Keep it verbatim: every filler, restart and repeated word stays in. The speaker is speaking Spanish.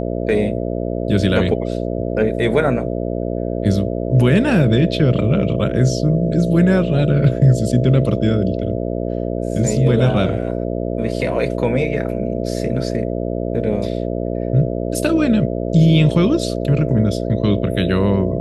Sí. Yo sí la vi. Y bueno, no. Es buena, de hecho, rara, rara. Es, es buena, rara. Se siente una partida del tren. Es sí, buena, la... rara. Dije, oh, es comedia. Sí, no sé. Pero. Está buena. ¿Y en juegos? ¿Qué me recomiendas en juegos? Porque yo